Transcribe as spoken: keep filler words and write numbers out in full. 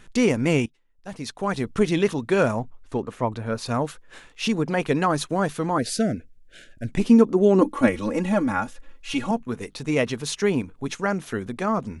"Dear me, that is quite a pretty little girl," thought the frog to herself. "She would make a nice wife for my son." And picking up the walnut cradle in her mouth, she hopped with it to the edge of a stream which ran through the garden.